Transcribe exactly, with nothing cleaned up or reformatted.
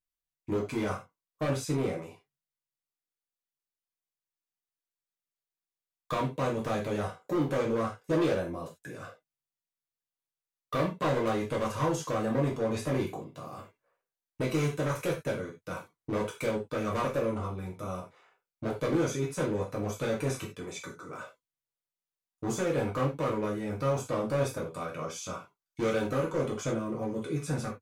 Nokia Anssiniemi. Kamppailutaitoja, kuntoilua ja mielenmalttia. Kamppailulajit ovat hauskaa ja monipuolista liikuntaa. Ne kehittävät ketteryyttä, notkeutta ja vartelunhallintaa, mutta myös itseluottamusta ja keskittymiskykyä. Useiden kamppailulajien tausta on taistelutaidoissa, joiden tarkoituksena on ollut itsensä